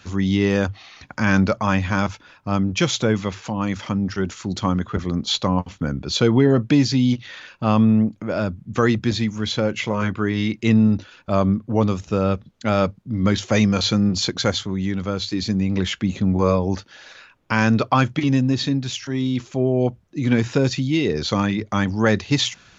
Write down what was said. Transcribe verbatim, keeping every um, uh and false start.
every year, and I have um, just over five hundred full-time equivalent staff members. So we're a busy, um, a very busy research library in um, one of the uh, most famous and successful universities in the English-speaking world. And I've been in this industry for, you know, thirty years. I, I read history